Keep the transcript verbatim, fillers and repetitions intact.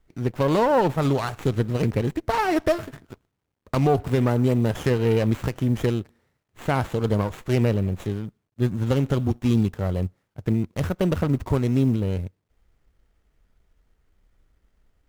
זה כבר לא ולואציות ודברים כאלה, זה טיפה יותר עמוק ומעניין מאשר המשחקים של סאס, או לא יודע מה, או סטרים אלמנט, שזה דברים תרבותיים נקרא להם. אתם, איך אתם בכלל מתכוננים ל...